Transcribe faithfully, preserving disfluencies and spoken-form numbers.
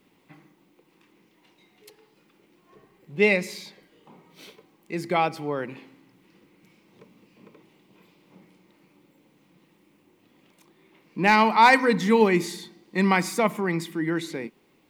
This is God's word. Now I rejoice in my sufferings for your sake,